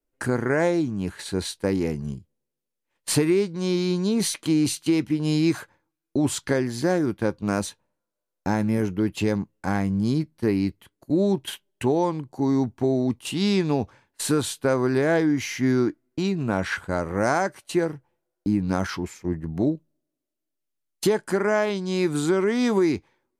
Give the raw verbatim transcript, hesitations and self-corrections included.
крайних состояний. Средние и низкие степени их ускользают от нас, а между тем они-то и ткут тонкую паутину, составляющую и наш характер, и нашу судьбу. Те крайние взрывы